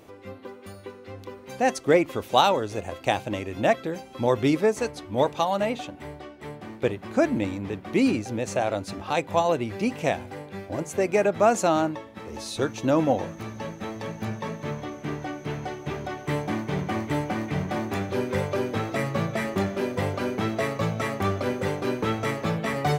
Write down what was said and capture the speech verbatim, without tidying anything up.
That's great for flowers that have caffeinated nectar, more bee visits, more pollination. But it could mean that bees miss out on some high-quality decaf. Once they get a buzz on, they search no more.